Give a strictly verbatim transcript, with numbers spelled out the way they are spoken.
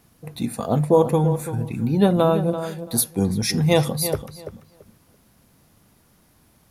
Die Verantwortung für die Niederlage des böhmischen Heeres.